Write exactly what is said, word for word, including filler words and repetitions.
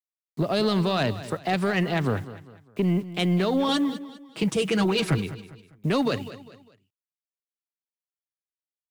L'olam va'ed, forever and ever. And, and no one can take it away from you. Nobody.